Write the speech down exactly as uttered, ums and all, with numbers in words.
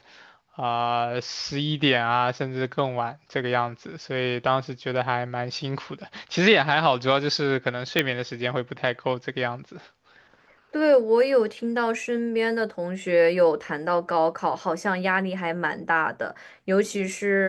啊十一点啊，甚至更晚这个样子，所以当时觉得还蛮辛苦的。其实也还好，主要就是可能睡眠的时间会不太够这个样子。对，我有听到身边的同学有谈到高考，好像压力还蛮大的，尤其是